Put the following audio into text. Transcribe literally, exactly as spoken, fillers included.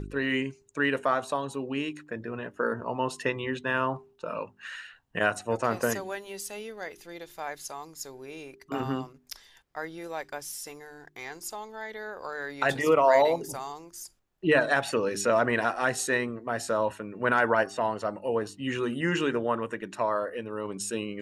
three, three to five songs a week. Been doing it for almost ten years now. So yeah, it's a full-time okay, thing. So when you say you write three to five songs a week, mm-hmm. um, are you like a singer and songwriter, or are you just I do it writing all. songs? Yeah, absolutely. So, I mean, I, I sing myself, and when I write songs, I'm always usually usually the one with the guitar in the room and singing